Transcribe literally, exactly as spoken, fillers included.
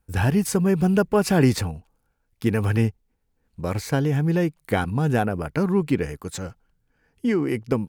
निर्धारित समयभन्दा पछाडि छौँ किनभने वर्षाले हामीलाई काममा जानबाट रोकिरहेको छ। यो एकदम